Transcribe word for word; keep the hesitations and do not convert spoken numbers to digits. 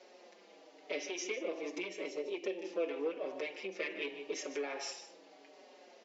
As he said of his days as an intern before the world of banking fell in, it's a blast.